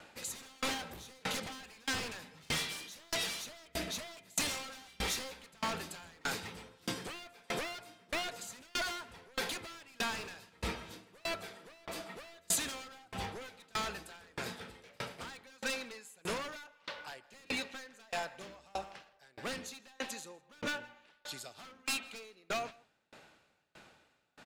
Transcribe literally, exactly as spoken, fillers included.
She's a hurricane in love.